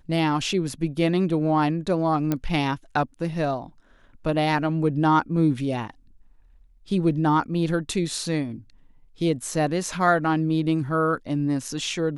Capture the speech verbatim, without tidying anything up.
Now she was beginning to wind along the path up the hill, but Adam would not move yet. He would not meet her too soon. He had set his heart on meeting her in this assured